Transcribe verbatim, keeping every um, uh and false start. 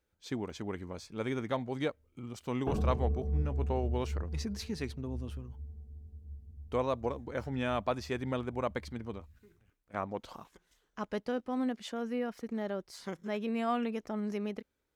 Σίγουρα, σίγουρα έχει βάση. Δηλαδή για τα δικά μου πόδια, στο λίγο στράβωμα που έχουν είναι από το ποδόσφαιρο. Εσύ τι σχέση έχεις με το ποδόσφαιρο? Τώρα μπορώ, έχω μια απάντηση έτοιμη, αλλά δεν μπορώ να παίξει με τίποτα. Γαμώτο. Απαιτώ επόμενο επεισόδιο αυτή την ερώτηση. Να γίνει όλο για τον Δημήτρη.